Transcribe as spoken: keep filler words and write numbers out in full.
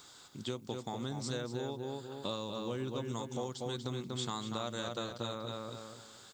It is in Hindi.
जो परफॉर्मेंस है वो वर्ल्ड कप नॉकआउट्स में एकदम एकदम शानदार रहता था।